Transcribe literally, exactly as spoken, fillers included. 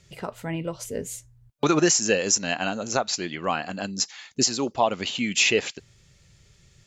make up for any losses. Well, this is it, isn't it? And that's absolutely right. And and this is all part of a huge shift